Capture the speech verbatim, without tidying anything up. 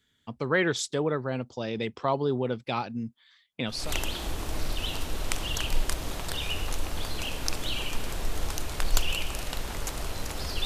The Raiders still would have ran a play. They probably would have gotten, you know, some.